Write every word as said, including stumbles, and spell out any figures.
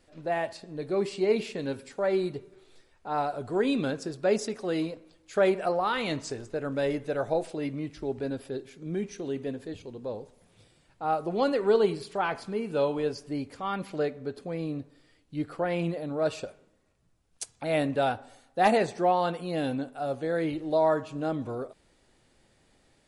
that negotiation of trade uh, agreements is basically trade alliances that are made that are hopefully mutual benefit, mutually beneficial to both. Uh, the one that really strikes me, though, is the conflict between Ukraine and Russia. And uh, that has drawn in a very large number